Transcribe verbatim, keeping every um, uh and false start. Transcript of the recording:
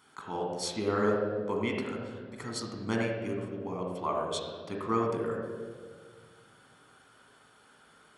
called Sierra Bonita because of the many beautiful wildflowers that grow there.